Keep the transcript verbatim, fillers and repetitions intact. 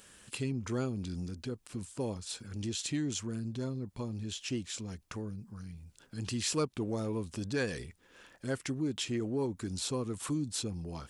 became drowned in the depth of thoughts, and his tears ran down upon his cheeks like torrent rain. And he slept a while of the day, after which he awoke and sought of food somewhat.